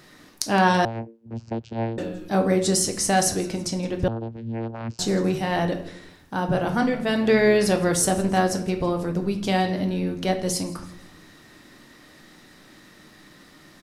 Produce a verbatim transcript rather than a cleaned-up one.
Uh, outrageous success. We continue to build. Last year we had uh, about one hundred vendors, over seven thousand people over the weekend, and you get this incredible